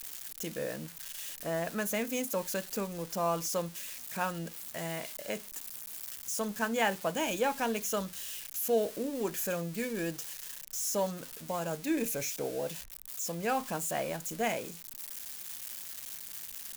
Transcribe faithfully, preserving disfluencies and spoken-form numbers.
till bön. Eh, men sen finns det också ett tungotal som kan, eh, ett, som kan hjälpa dig. Jag kan liksom få ord från Gud som bara du förstår, som jag kan säga till dig.